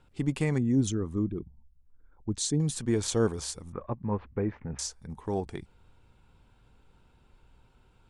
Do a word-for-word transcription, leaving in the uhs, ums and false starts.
he became a user of voodoo, which seems to be a service of the utmost baseness and cruelty.